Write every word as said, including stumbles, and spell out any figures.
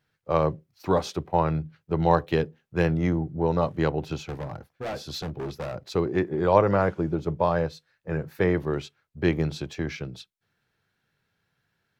uh, thrust upon the market, then you will not be able to survive. Right. It's as simple as that. So it, it automatically, there's a bias and it favors big institutions.